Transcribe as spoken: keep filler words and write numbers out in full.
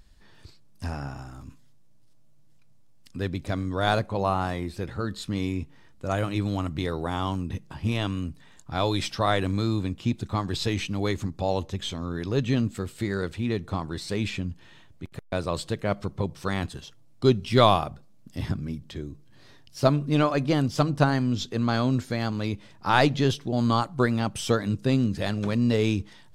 Um, they become radicalized. It hurts me that I don't even want to be around him. I always try to move and keep the conversation away from politics or religion for fear of heated conversation, because I'll stick up for Pope Francis. Good job. Yeah, me too. Some, you know, again, sometimes in my own family, I just will not bring up certain things. And when they